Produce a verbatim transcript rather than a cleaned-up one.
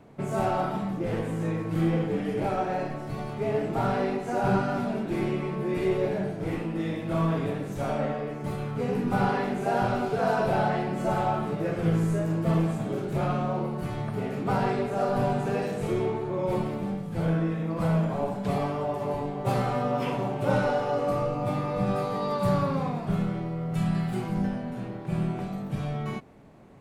Jetzt sind wir bereit, gemeinsam gehen wir in die neue Zeit. Gemeinsam statt einsam, wir müssen uns nur trauen. Gemeinsam unsere Zukunft völlig neu aufbauen. Bau, bau.